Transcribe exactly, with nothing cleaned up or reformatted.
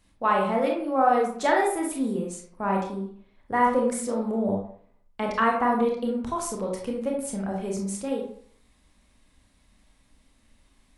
"Why, Helen, you are as jealous as he is," cried he, laughing still more, and I found it impossible to convince him of his mistake.